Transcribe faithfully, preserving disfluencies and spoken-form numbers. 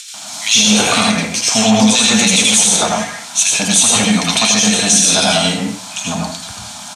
Je pour vous poser des questions sur cela. C'est une procédure de projet de salarié. Non.